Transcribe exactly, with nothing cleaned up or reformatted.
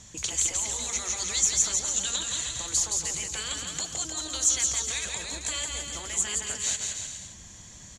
Et classé orange aujourd'hui, ce sera rouge demain. Dans le sens des départs, beaucoup de monde aussi attendu en montagne, dans les Alpes.